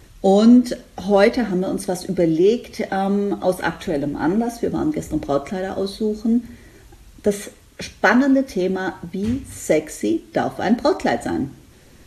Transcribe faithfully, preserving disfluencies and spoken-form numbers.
Und heute haben wir uns was überlegt ähm, aus aktuellem Anlass. Wir waren gestern Brautkleider aussuchen. Das spannende Thema, wie sexy darf ein Brautkleid sein?